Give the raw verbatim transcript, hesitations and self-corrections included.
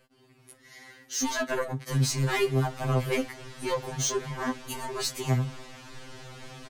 S'usa per a l'obtenció d'aigua per al reg i el consum humà i del bestiar.